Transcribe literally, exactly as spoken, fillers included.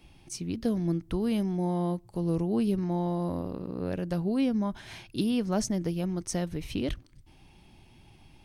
Ці відео монтуємо, колоруємо, редагуємо і, власне, даємо це в ефір.